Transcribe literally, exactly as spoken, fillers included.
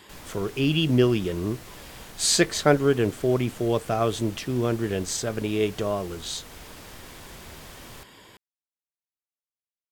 for eighty million six hundred forty-four thousand two hundred seventy-eight dollars.